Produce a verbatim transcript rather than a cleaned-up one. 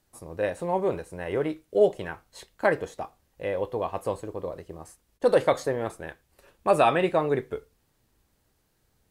ますので、その分ですね、より大きなしっかりとした、えー、音が発音することができます。ちょっと比較してみますね。まずアメリカングリップ。